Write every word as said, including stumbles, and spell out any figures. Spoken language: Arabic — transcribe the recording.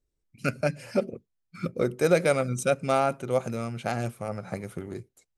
قلت لك انا من ساعه ما قعدت لوحدي، انا مش عارف اعمل حاجه في البيت.